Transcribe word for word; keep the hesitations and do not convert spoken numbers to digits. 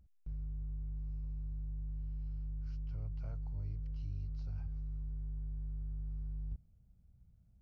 что такое птица